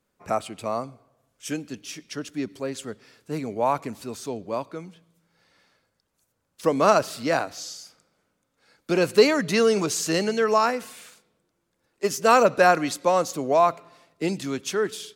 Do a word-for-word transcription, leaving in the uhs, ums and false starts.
Pastor Tom, shouldn't the ch- church be a place where they can walk and feel so welcomed? From us, yes. But if they are dealing with sin in their life, it's not a bad response to walk into a church